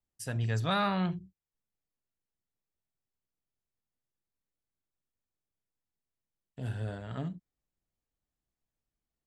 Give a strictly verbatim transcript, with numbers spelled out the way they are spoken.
As amigas vão. Aham.